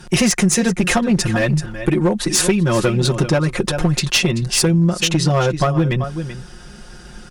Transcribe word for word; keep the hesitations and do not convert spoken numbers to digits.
It is considered becoming to men, but it robs its female owners of the delicate pointed chin so much desired by women.